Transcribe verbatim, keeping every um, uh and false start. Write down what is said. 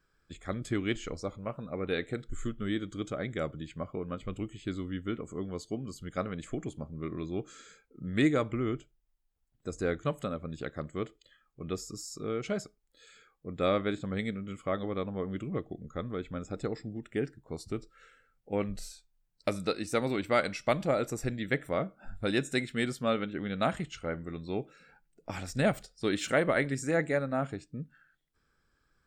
ich kann theoretisch auch Sachen machen, aber der erkennt gefühlt nur jede dritte Eingabe, die ich mache. Und manchmal drücke ich hier so wie wild auf irgendwas rum. Das ist mir gerade, wenn ich Fotos machen will oder so, mega blöd, dass der Knopf dann einfach nicht erkannt wird. Und das ist äh, scheiße. Und da werde ich nochmal hingehen und den fragen, ob er da nochmal irgendwie drüber gucken kann. Weil ich meine, es hat ja auch schon gut Geld gekostet. Und also da, ich sag mal so, ich war entspannter, als das Handy weg war. Weil jetzt denke ich mir jedes Mal, wenn ich irgendwie eine Nachricht schreiben will und so, ach, das nervt. So, ich schreibe eigentlich sehr gerne Nachrichten.